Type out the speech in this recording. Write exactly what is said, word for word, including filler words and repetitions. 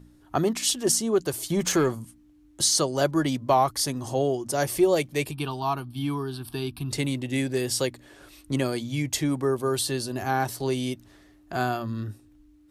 I'm interested to see what the future of celebrity boxing holds. I feel like they could get a lot of viewers if they continue to do this, like, you know, a YouTuber versus an athlete. Um,